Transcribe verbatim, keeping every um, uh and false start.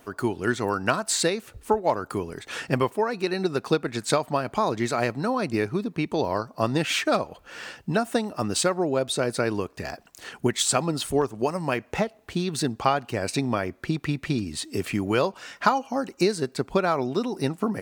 for coolers or not safe for water coolers. And before I get into the clippage itself, my apologies, I have no idea who the people are on this show. Nothing on the several websites I looked at, which summons forth one of my pet peeves in podcasting, my P P Ps, if you will. How hard is it to put out a little information